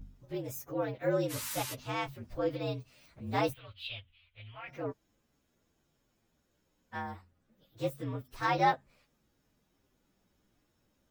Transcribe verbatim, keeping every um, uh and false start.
Opening the scoring early in the second half from Toivonen. A nice little chip. And Marco uh, gets them tied up.